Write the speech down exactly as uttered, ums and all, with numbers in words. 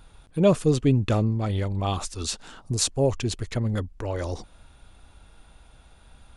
Enough has been done, my young masters, and the sport is becoming a broil.